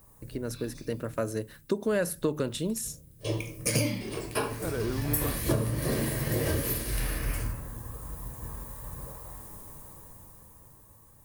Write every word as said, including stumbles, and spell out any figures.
aqui nas coisas que tem pra fazer. Tu conhece o Tocantins? Cara, eu não...